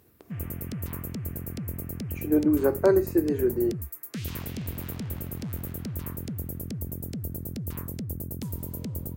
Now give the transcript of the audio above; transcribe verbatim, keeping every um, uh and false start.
Tu ne nous as pas laissé déjeuner.